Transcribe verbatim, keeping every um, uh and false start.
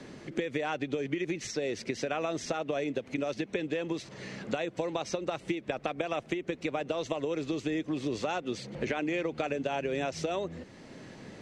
I P V A de dois mil e vinte e seis, que será lançado ainda, porque nós dependemos da informação da F I P, a tabela F I P que vai dar os valores dos veículos usados. Janeiro, o calendário em ação.